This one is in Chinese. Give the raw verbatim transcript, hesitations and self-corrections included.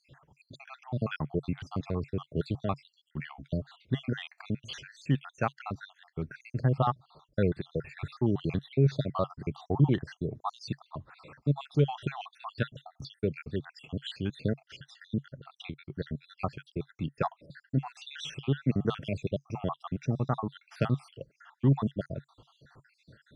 中国国际开发和国际化互联互通，另外也可以持续的加大这个科研开发，还有这个学术研究上的这个投入也是有关系的啊。那么最后是我想讲几个的这个前十前五十前的这个两个大学做比较。那么前十名的大学当中啊，咱们中国大陆有三所，如果你把